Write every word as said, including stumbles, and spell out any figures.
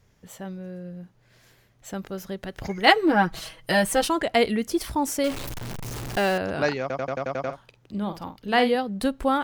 ça me, ça me poserait pas de problème. Euh, sachant que euh, le titre français... Euh... L'ailleurs. Non, attends. L'ailleurs, deux points,